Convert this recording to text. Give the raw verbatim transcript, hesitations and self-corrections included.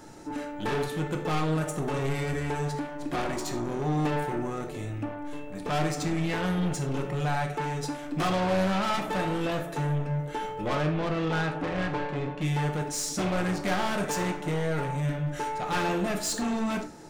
Lives with the bottle, that's the way it is. His body's too old for working, and his body's too young to look like this. Mama went off and left him, wanted more to life than he could give, but somebody's gotta take care of him. So I left school at